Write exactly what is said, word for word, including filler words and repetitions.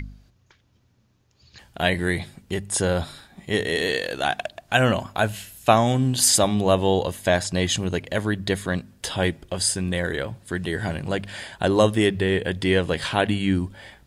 I agree. It's uh, it, it, I, I don't know. I've found some level of fascination with like every different type of scenario for deer hunting. Like I love the idea, idea of like how do you